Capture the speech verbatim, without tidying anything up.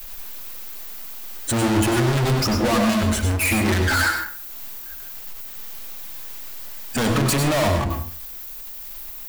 所以我觉得那个主观没有什么区别的。对，不知道。